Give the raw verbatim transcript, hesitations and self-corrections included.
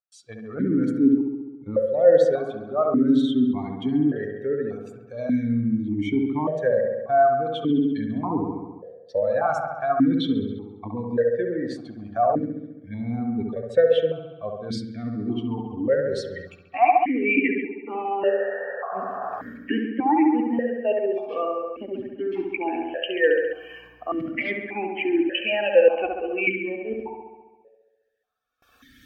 And you're interested, and the flyer says you've got to register by January thirtieth, and you should contact Pam Mitchell in Ottawa. So I asked Pam Mitchell about the activities to be held and the conception of this Aboriginal Awareness Week. Actually, it's uh, it started within the federal uh, public service last year. Um, Agriculture Canada took the lead role.